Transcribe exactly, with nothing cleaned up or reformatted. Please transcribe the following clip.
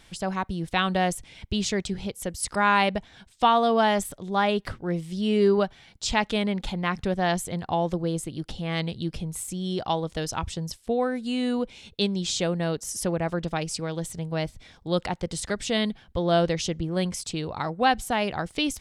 We're so happy you found us. Be sure to hit subscribe, follow us, like, review, check in and connect with us in all the ways that you can. You can see all of those options for you in the show notes. So whatever device you are listening with, look at the description below. There should be links to our website, our Facebook